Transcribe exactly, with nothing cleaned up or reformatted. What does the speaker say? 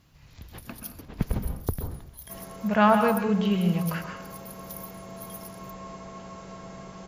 Бравый будильник.